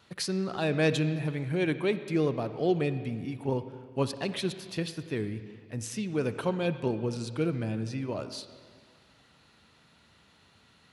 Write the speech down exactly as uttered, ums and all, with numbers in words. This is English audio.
Jackson, I imagine, having heard a great deal about all men being equal, was anxious to test the theory and see whether Comrade Bill was as good a man as he was.